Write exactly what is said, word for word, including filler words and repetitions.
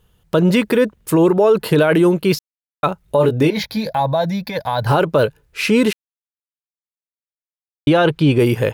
पंजीकृत फ़्लोरबॉल खिलाड़ियों की संख्या और देश की आबादी के आधार पर शीर्ष तैयार की गई है।